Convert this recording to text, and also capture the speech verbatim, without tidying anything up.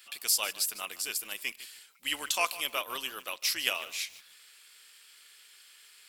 pick a side is to not exist. And I think we were talking about earlier about triage.